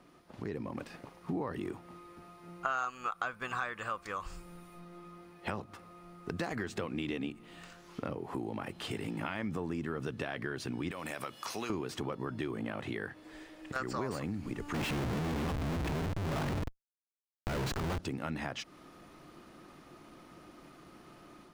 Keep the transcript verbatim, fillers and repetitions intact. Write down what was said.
Wait a moment. Who are you? Um, I've been hired to help y'all. Help? The Daggers don't need any... Oh, who am I kidding? I'm the leader of the Daggers, and we don't have a clue as to what we're doing out here. If That's you're willing, awesome. We'd appreciate it. I was collecting unhatched...